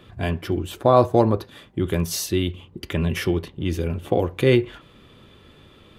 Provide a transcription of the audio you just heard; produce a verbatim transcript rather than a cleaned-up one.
and choose file format, you can see it can shoot either in four K